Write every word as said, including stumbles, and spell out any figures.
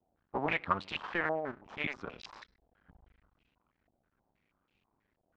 But when it comes to sharing Jesus,